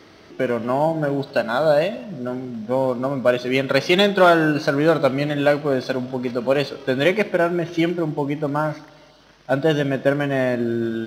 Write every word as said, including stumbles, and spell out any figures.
pero no me gusta nada, ¿eh? No, no, no me parece bien. Recién entro al servidor, también el lag puede ser un poquito por eso. Tendré que esperarme siempre un poquito más antes de meterme en el,